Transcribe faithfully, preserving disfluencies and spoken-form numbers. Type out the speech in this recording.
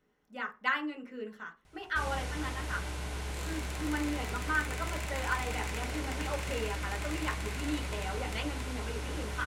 อยากได้เงินคืนค่ะไม่เอาอะไรทั้งนั้นนะคะคือมันเหนื่อยมากๆแล้วก็มาเจออะไรแบบนี้คือมันไม่โอเคอะค่ะแล้วก็ไม่อยากอยู่ที่นี่แล้วอยากได้เงินคืนอยากไปอยู่ที่อื่นค่ะ